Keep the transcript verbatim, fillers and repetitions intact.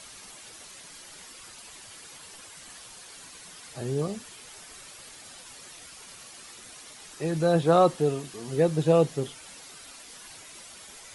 ايوه. ايه ده، شاطر بجد شاطر.